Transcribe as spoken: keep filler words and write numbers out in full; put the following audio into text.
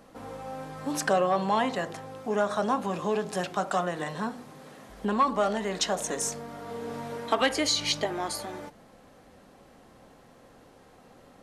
Ոնց կարող է մայրդ ուրախանա, որ հորդ ձերբակալել են, հա? Նման բաներ էլ չասես։ Հա, բայց ես ճիշտ եմ ասում։